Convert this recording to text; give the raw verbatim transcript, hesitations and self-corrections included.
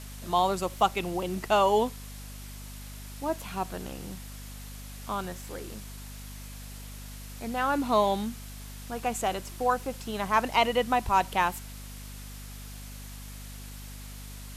Mall, there's a fucking Winco. What's happening? Honestly. And now I'm home. Like I said, it's four fifteen. I haven't edited my podcast.